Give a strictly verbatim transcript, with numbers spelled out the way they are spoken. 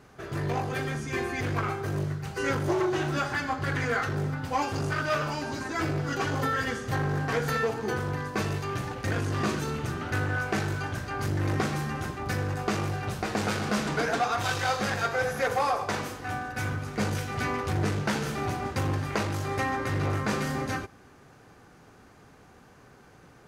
Auch wenn es hier viel macht. C'est fort de Khayma Kabira. On vous adore, on vous aime, que Dieu vous bénisse. Merci beaucoup. Merci. Merhaba Ahmad Gabriel, applaudissez fort.